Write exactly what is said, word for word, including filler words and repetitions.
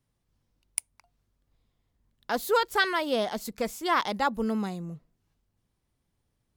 Asuo Tana yɛ asu kɛseɛ a ɛda Bonoman mu.